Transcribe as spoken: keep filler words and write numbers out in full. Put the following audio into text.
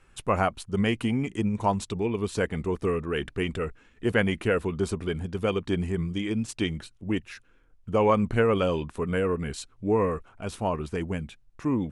It's perhaps the making, in Constable, of a second or third-rate painter, if any careful discipline had developed in him the instincts which, though unparalleled for narrowness, were, as far as they went, true